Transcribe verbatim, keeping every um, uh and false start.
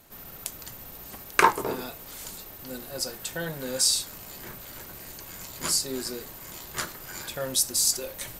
that. And then as I turn this, you can see as it turns the stick.